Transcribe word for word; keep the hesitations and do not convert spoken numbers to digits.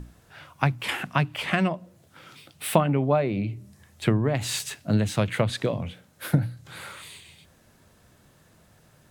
I, ca- I cannot find a way to rest unless I trust God.